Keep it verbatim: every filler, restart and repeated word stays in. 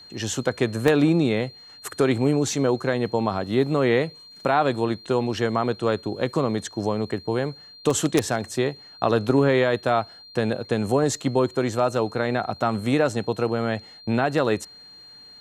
že sú také dve línie, v ktorých my musíme Ukrajine pomáhať. Jedno je, práve kvôli tomu, že máme tu aj tú ekonomickú vojnu, keď poviem, to sú tie sankcie, ale druhé je aj tá, ten, ten vojenský boj, ktorý zvádza Ukrajina a tam výrazne potrebujeme naďalej